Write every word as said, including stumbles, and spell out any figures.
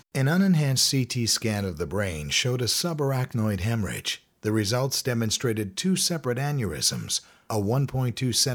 An unenhanced C T scan of the brain showed a subarachnoid hemorrhage. The results demonstrated two separate aneurysms, a one point two centimeter